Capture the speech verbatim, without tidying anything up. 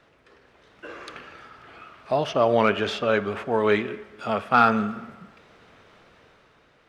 Also, I want to just say before we uh, find